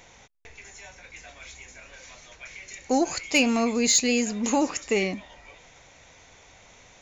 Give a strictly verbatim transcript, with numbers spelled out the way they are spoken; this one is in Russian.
ух ты мы вышли из бухты